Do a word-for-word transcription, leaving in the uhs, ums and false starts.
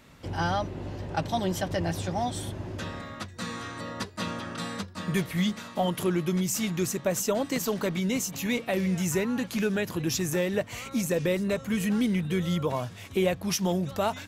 À, à prendre une certaine assurance. Depuis, entre le domicile de ses patientes et son cabinet situé à une dizaine de kilomètres de chez elle, Isabelle n'a plus une minute de libre. Et accouchement ou pas,